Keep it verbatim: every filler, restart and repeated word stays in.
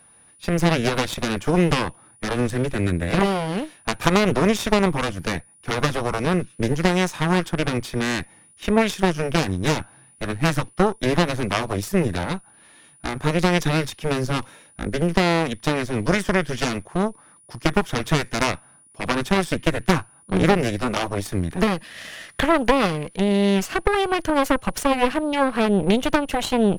심사를 이어갈 시간이 조금 더 열어준 셈이 됐는데요. 네. 아, 다만 논의 시간은 벌어주되 결과적으로는 민주당의 사월 처리 방침에 힘을 실어준 게 아니냐 이런 해석도 일각에서 나오고 있습니다. 아, 박 의장의 장을 지키면서 아, 민주당 입장에서는 무리수를 두지 않고 국회법 절차에 따라 법안을 처할 수 있게 됐다. 뭐 이런 얘기도 나오고 있습니다. 네. 그런데 이 사보임을 통해서 법사위에 합류한 민주당 출신